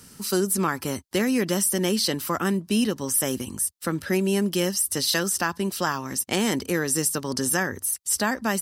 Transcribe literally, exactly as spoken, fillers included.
Foods Market. They're your destination for unbeatable savings. From premium gifts to show-stopping flowers and irresistible desserts. Start by